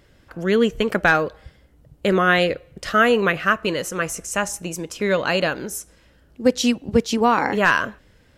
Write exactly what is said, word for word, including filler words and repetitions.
Really think about, am I tying my happiness and my success to these material items? Which you, which you are. Yeah.